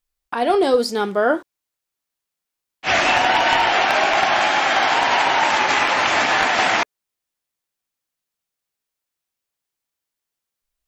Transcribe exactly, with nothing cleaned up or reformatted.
I don't know his number.